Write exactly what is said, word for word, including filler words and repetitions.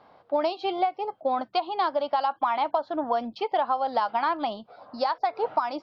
पुणे जिल्ह्यातील कोणत्याही नागरिकाला पाण्यापासून वंचित राहावं लागणार नाही यासाठी पाणी